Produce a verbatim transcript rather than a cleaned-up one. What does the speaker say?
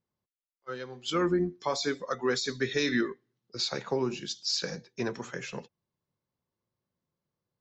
"I am observing passive-aggressive behavior," the psychologist said in a professional tone.